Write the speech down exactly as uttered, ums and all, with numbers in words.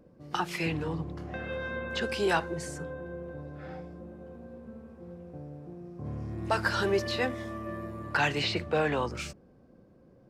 Aferin oğlum. Çok iyi yapmışsın. Bak Hamitciğim, kardeşlik böyle olur.